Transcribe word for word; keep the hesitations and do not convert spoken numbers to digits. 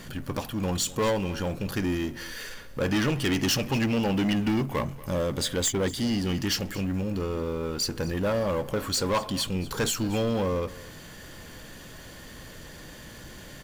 un peu partout dans le sport, donc j'ai rencontré des, bah, des gens qui avaient été champions du monde en deux mille deux, quoi. Euh, parce que la Slovaquie, ils ont été champions du monde euh, cette année-là. Alors après, il faut savoir qu'ils sont très souvent... Euh,